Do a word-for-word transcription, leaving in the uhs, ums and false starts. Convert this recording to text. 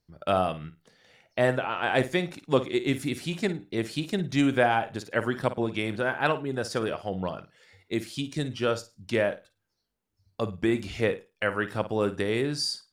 Um, and I, I think, look, if if he can if he can do that just every couple of games, I don't mean necessarily a home run. If he can just get a big hit every couple of days,